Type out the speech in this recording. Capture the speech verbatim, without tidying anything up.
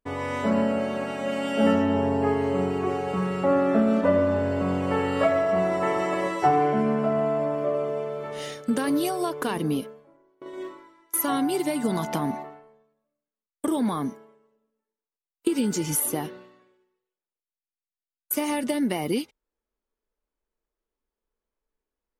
Daniella Karmi, Samir və Yonatan. Roman. Birinci hissə. Səhərdən bəri